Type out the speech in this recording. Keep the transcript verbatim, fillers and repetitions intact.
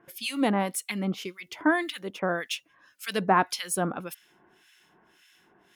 a few minutes, and then she returned to the church for the baptism of a